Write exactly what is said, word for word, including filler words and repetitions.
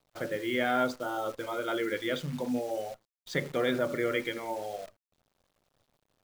cafeterías, el tema de la librería, son como sectores a priori que no,